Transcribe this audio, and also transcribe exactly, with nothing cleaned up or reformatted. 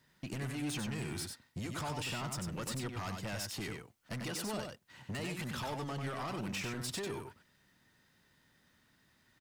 Interviews or news, you call the shots on what's in your podcast queue. And guess what? Now you can call them on your auto insurance too.